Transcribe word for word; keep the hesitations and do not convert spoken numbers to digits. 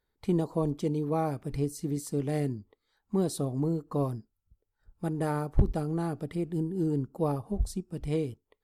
ที่นครเจนีวาประเทศสวิตเซอร์แลนด์เมื่อสองมื้อก่อนบรรดาผู้ต่างหน้าประเทศอื่นๆกว่าหกสิบประเทศ